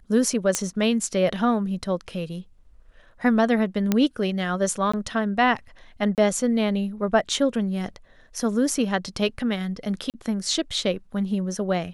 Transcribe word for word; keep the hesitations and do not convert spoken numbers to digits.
Lucy was his mainstay at home, he told Katie. Her mother had been weakly now this long time back, and Bess and Nanny were but children yet, so Lucy had to take command and keep things shipshape when he was away.